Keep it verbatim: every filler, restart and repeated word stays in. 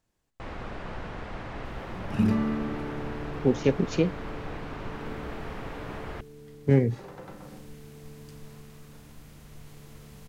पूछिए पूछिए। हम्म